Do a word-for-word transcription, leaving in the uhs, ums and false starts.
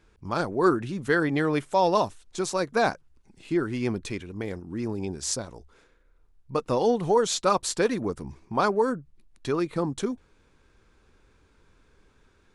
My word, he'd very nearly fall off, just like that. Here he imitated a man reeling in his saddle. But the old horse stopped steady with him, my word, till he come to.